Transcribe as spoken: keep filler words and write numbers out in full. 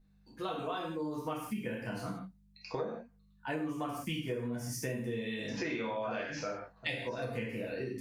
Claudio, hai uno smart speaker a casa? Come? Hai uno smart speaker, un assistente? Sì, ho Alexa. Ecco, ok, ok.